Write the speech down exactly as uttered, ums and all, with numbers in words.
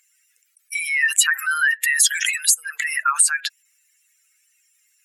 i takt med, at skyldkendelsen den blev afsagt.